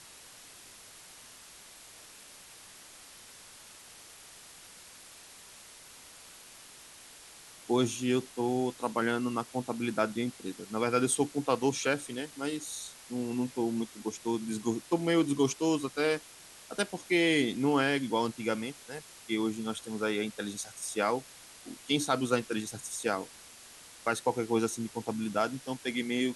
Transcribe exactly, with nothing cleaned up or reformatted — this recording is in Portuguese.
Hoje eu estou trabalhando na contabilidade de empresa. Na verdade, eu sou contador-chefe, né? Mas não, não tô muito gostoso, desgo... tô meio desgostoso até, até porque não é igual antigamente, né? Porque hoje nós temos aí a inteligência artificial. Quem sabe usar a inteligência artificial faz qualquer coisa assim de contabilidade, então peguei meio